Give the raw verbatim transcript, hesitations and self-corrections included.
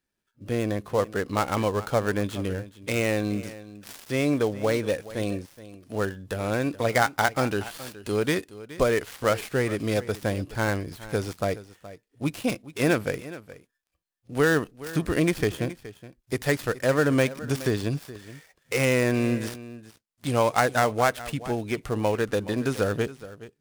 being in corporate, my, I'm a recovered engineer, and seeing the way that things were done, like I, I understood it, but it frustrated me at the same time, is because it's like, we can't innovate. We're super inefficient. It takes forever to make decisions, and you know, I, I watch people get promoted that didn't deserve it.